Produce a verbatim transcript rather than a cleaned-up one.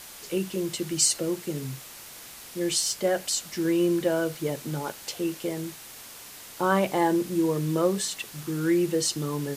aching to be spoken, your steps dreamed of yet not taken. I am your most grievous moment.